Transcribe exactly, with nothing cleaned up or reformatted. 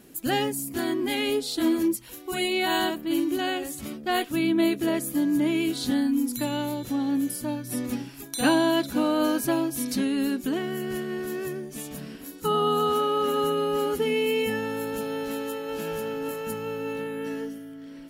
Bless the nations, we have been blessed, that we may bless the nations. God wants us, God calls us to bless all the earth.